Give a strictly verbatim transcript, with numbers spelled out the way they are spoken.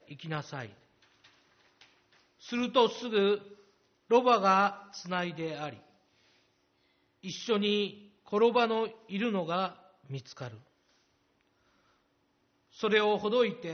行きなさい。するとすぐロバがつないであり、一緒に転ばのいるのが見つかる。それをほどいて